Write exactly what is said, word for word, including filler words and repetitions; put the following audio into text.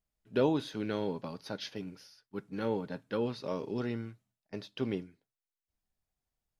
Those who know about such things would know that those are Urim and Thummim.